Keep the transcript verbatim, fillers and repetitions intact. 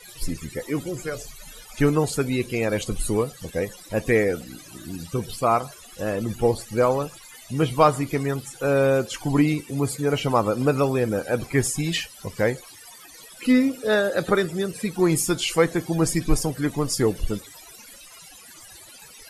específica. Eu confesso que eu não sabia quem era esta pessoa, ok? Até tropeçar uh, no post dela, mas basicamente uh, descobri uma senhora chamada Madalena Abcacis, ok? Que uh, aparentemente ficou insatisfeita com uma situação que lhe aconteceu. Portanto,